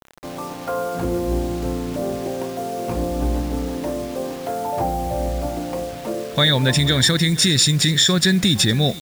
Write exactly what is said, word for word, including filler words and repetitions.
欢迎我们的听众收听《戒心经说真谛》节目，